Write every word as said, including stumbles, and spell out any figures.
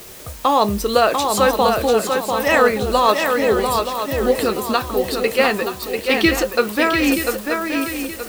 Arms lurched Arms so far forward, so far very large, very large, walking on its knuckles. Again, it gives a very, a very